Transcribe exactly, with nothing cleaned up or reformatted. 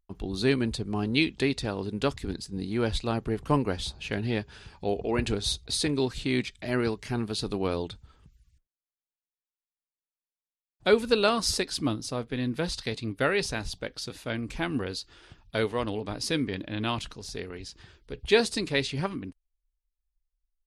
example, zoom into minute details in documents in the U S Library of Congress, shown here, or, or into a, a single huge aerial canvas of the world. Over the last six months I've been investigating various aspects of phone cameras over on All About Symbian in an article series, but just in case you haven't been